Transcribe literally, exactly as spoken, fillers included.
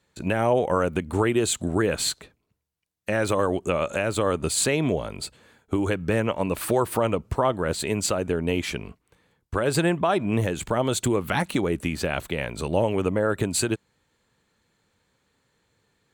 now are at the greatest risk, as are uh, as are the same ones who have been on the forefront of progress inside their nation. President Biden has promised to evacuate these Afghans along with American citizens.